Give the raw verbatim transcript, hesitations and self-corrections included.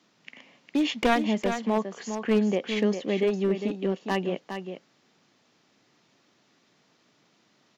Each gun has a small screen that shows whether you hit your target.